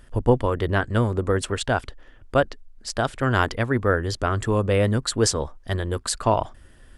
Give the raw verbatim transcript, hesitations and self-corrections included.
Popopo did not know the birds were stuffed, but, stuffed or not, every bird is bound to obey a Knook's whistle and a Knook's call.